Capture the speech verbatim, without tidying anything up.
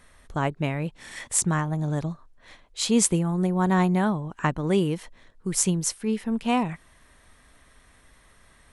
replied Mary, smiling a little. "She's the only one I know, I believe, who seems free from care."